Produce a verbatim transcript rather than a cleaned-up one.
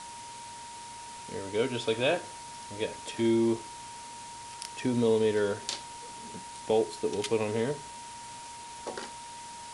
There we go, just like that. We got two two millimeter bolts that we'll put on here.